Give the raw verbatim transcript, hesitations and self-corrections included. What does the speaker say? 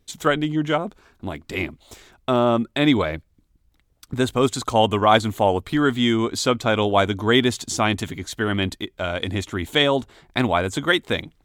threatening your job. I'm like, damn. Um, anyway, this post is called The Rise and Fall of Peer Review, subtitle, Why the Greatest Scientific Experiment uh, in History Failed, and Why That's a Great Thing.